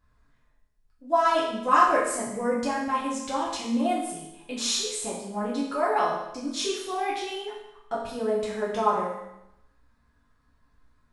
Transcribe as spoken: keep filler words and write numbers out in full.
Why, Robert sent word down by his daughter Nancy, and she said you wanted a girl, didn't she, Flora Jane? Appealing to her daughter.